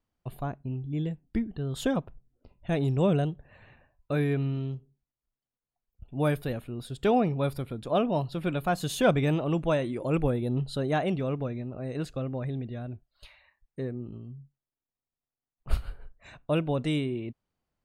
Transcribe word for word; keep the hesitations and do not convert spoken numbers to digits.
og fra en lille by, der hedder Sørup, her i Nordjylland. Og øhm, hvorefter jeg flyttede til Støvring, hvorefter jeg flyttede til Aalborg, så flyttede jeg faktisk til Sørup igen, og nu bor jeg i Aalborg igen. Så jeg er endt i Aalborg igen, og jeg elsker Aalborg hele mit hjerte. Øhm Aalborg, det